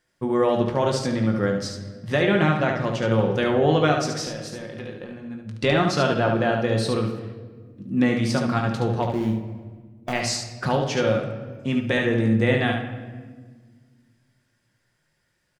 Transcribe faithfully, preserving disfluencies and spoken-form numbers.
who are all the Protestant immigrants, they don't have that culture at all. They're all about success. They're, and the downside of that, without their sort of maybe some kind of tall poppy-esque culture embedded in their na-